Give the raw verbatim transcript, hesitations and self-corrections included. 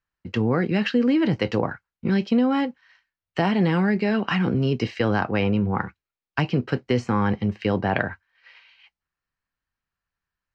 door, you actually leave it at the door. You're like, you know what? That an hour ago, I don't need to feel that way anymore. I can put this on and feel better.